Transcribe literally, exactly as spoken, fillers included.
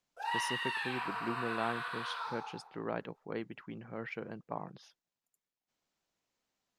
Specifically, the Bloomer Line purchased the right-of-way between Herscher and Barnes.